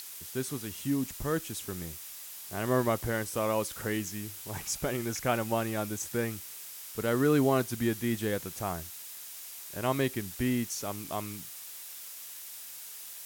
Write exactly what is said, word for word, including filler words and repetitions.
This was a huge purchase for me. And I remember my parents thought I was crazy, like spending this kind of money on this thing. But I really wanted to be a D J at the time. And I'm making beats. I'm I'm